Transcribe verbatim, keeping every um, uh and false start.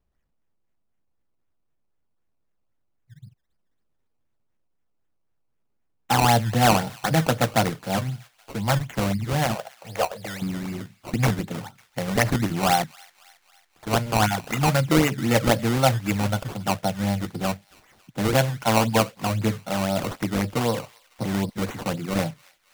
Ada, ada ketertarikan, cuman cowoknya nggak di sini gitu loh. Kayaknya sih di luar. Cuman wah, ini nanti lihat-lihat dulu lah gimana kesempatannya gitu kan. Tapi kan kalau buat lanjut eh, S tiga itu perlu beasiswa juga ya.